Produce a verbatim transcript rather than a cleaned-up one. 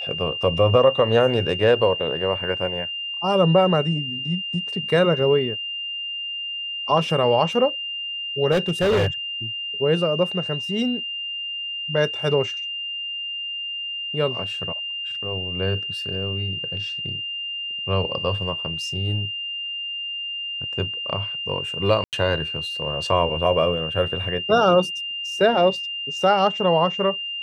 حداشر. طب ده ده رقم يعني الإجابة ولا الإجابة حاجة تانية؟ اعلم بقى، ما دي دي دي تركاله غبيه. عشرة و10 ولا تساوي تمام. عشرين، واذا اضفنا خمسين بقت حداشر. يلا. عشرة عشرة ولا تساوي عشرين، لو أضفنا خمسين هتبقى حداشر. لا مش عارف يا اسطى، صعبة صعبة أوي، أنا مش عارف إيه الحاجات دي. ساعه يا اسطى، الساعه يا اسطى، الساعه عشرة و10